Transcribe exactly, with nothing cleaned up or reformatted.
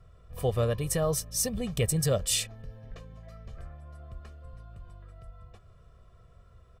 For further details, simply get in touch.